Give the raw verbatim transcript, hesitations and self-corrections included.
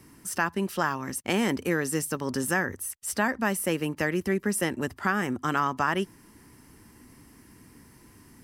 stopping flowers, and irresistible desserts. Start by saving thirty-three percent with Prime on all body